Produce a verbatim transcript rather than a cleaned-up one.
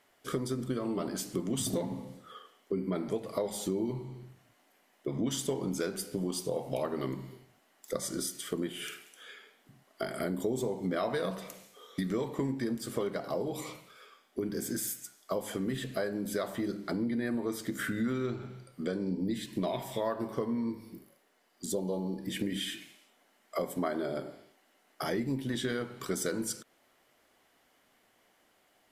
konzentrieren, man ist bewusster und man wird auch so bewusster und selbstbewusster auch wahrgenommen. Das ist für mich ein großer Mehrwert. Die Wirkung demzufolge auch. Und es ist auch für mich ein sehr viel angenehmeres Gefühl, wenn nicht Nachfragen kommen, sondern ich mich auf meine eigentliche Präsenz